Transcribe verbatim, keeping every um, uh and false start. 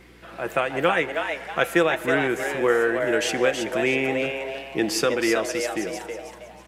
I thought, you know, I, I feel like Ruth, where, you know, she went and gleaned in somebody else's field.